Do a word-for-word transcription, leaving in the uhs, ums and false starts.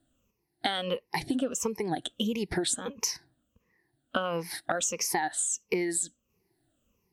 And I think it was something like eighty percent of our success is